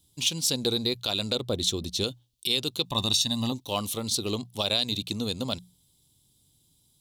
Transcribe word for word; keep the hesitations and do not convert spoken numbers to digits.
Convention സെന്ററിന്റെ calendar പരിശോധിച്ച് ഏതൊക്കെ പ്രദർശനങ്ങളും കോൺഫറൻസുകളും വരാനിരിക്കുന്നുവെന്ന് മനസ്സിലാക്കാം.